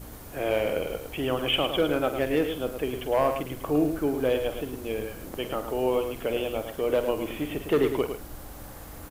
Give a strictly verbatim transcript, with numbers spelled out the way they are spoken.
Euh, puis on échantillonne un organisme sur notre territoire qui est l'U Q O, qui ouvre la M R C de Bécancour, Nicolas Yamaska, la Mauricie, c'est Télécoute.